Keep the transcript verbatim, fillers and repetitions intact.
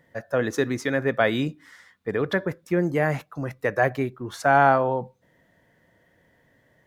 establecer visiones de país, pero otra cuestión ya es como este ataque cruzado.